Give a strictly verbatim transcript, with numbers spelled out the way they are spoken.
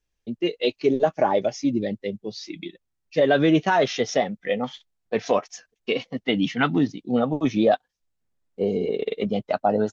è che la privacy diventa impossibile. Cioè la verità esce sempre, no? Per forza, perché te dici una, bugia, una bugia e, e niente, appare questa